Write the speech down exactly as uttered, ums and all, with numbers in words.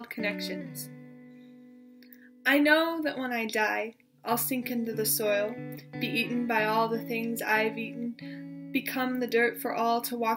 connections. I know that when I die, I'll sink into the soil, be eaten by all the things I've eaten, become the dirt for all to walk